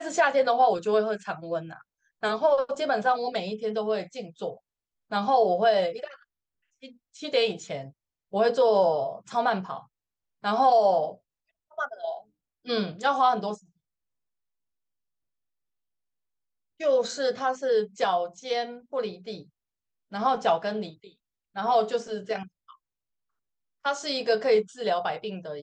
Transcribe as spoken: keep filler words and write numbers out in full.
是夏天的话，我就会喝常温呐、然后基本上我每一天都会静坐，然后我会一大七七点以前我会做超慢跑，然后超慢跑，嗯，要花很多时间，就是它是脚尖不离地，然后脚跟离地，然后就是这样，它是一个可以治疗百病的。